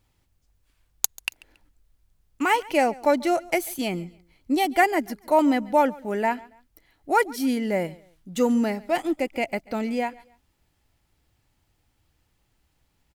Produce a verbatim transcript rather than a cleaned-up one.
Michael Kodzo Essien nye Ghana dukɔme bɔlƒola. Wodzii le Dzome ƒe ŋkeke etɔ̃lia